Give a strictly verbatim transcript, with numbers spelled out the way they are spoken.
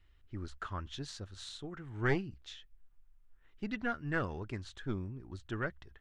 He was conscious of a sort of rage. He did not know against whom it was directed.